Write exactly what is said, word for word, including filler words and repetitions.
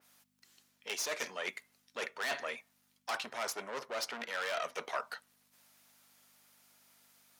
A second lake, Lake Brantley, occupies the northwestern area of the park.